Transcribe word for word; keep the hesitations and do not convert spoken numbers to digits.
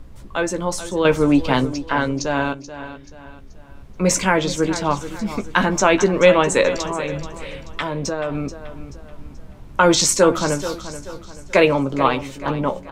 I was in hospital over a weekend, and uh, miscarriage is really tough, and I didn't realise it at the time, and um, I was just still kind of getting on with life and not